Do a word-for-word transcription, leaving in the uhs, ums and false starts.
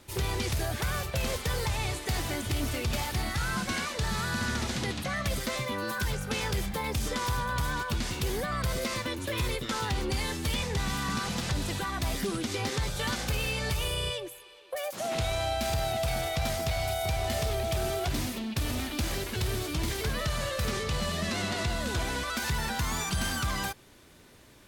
Man, it's so happy, so let's dance and sing together all night long. The time we spend in love is really special. You know I never traded for anything now. I'm so glad I could share my true feelings with you.